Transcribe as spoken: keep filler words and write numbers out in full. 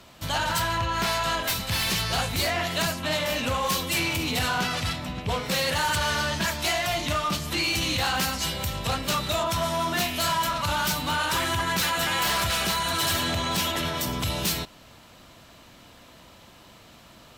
Las viejas melodías, volverán aquellos días cuando comenzaba mal.